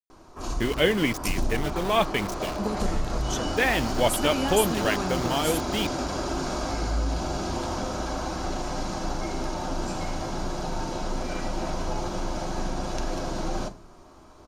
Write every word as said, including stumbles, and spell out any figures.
who only sees him as a laughing stock. Then washed up corn drank a mile deep.